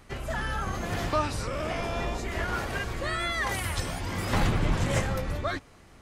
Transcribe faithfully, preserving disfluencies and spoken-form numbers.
Bas!